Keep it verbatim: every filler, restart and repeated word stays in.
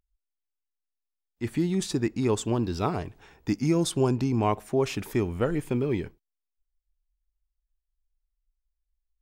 If you're used to the E O S one design, the E O S one D Mark four should feel very familiar.